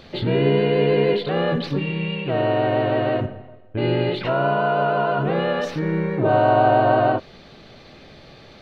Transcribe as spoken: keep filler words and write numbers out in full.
Ich habe es